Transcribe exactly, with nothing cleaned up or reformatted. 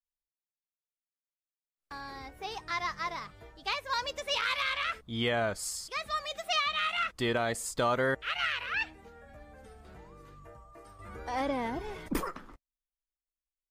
Uh, say ara ara. You guys want me to say ara ara? Yes. You guys want me to say ara ara? Did I stutter? Ara ara? Ara ara?